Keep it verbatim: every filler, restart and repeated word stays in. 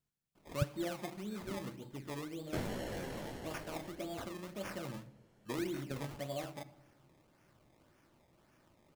Só que é um pouquinho ingênuo, porque querendo ou não, faz parte da nossa alimentação, né? Desde que a gente estava lá